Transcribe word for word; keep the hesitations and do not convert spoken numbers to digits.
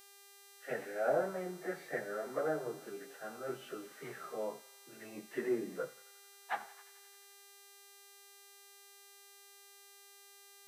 Generalmente se nombran utilizando el sufijo nitril.